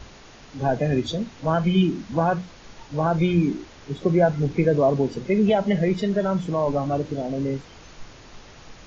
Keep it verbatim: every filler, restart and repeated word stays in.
घाट है हरिश्चंद्र, वहाँ भी वहाँ वहाँ भी उसको भी आप मुक्ति का द्वार बोल सकते हैं, क्योंकि आपने हरिश्चंद्र का नाम सुना होगा हमारे पुराणों में।